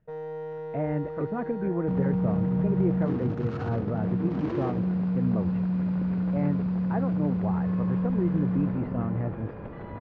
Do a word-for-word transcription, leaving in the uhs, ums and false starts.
And it's not going to be one of their songs. It's going to be a cover they did of uh, the Bee Gees song In Motion. And I don't know why, but for some reason the Bee Gees song has this